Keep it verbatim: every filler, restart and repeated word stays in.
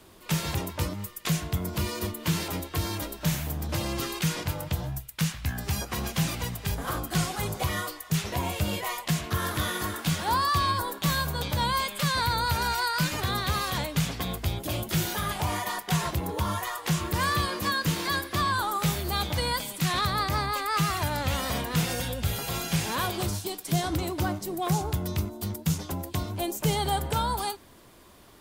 Tell me what you want instead of going